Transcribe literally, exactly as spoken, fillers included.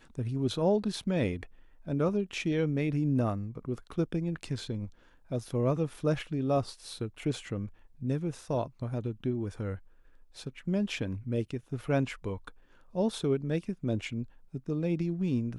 that he was all dismayed, and other cheer made he none, but with clipping and kissing, as for other fleshly lusts Sir Tristram never thought nor had to do with her. Such mention maketh the French book. Also it maketh mention that the lady weened